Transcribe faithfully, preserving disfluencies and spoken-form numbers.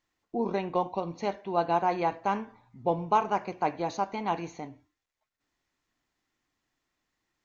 Hurrengo kontzertua garai hartan bonbardaketak jasaten ari zen.